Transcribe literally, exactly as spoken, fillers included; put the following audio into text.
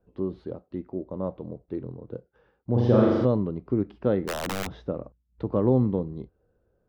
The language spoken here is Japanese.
ちょっとずつやっていこうかなと思っているので、もしアイスランドに来る機会がありましたらとか、ロンドンに